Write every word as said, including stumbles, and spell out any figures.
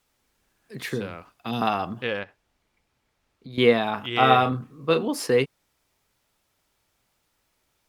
True. So, Um yeah. Yeah, Yeah. um, but we'll see.